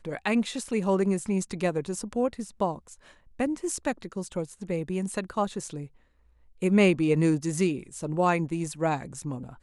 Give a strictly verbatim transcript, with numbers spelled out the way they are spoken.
After anxiously holding his knees together to support his box, bent his spectacles towards the baby and said cautiously, "It may be a new disease. Unwind these rags, Mona.